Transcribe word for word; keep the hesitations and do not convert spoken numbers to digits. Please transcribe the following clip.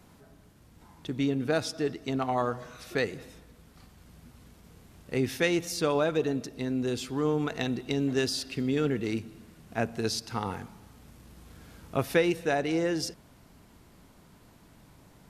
to be invested in our faith, a faith so evident in this room and in this community at this time, a faith that is